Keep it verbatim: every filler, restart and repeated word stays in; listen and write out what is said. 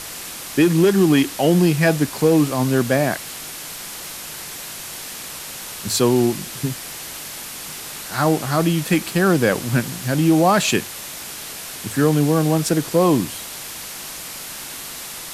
They literally only had the clothes on their back. And so, how how do you take care of that? How do you wash it if you're only wearing one set of clothes?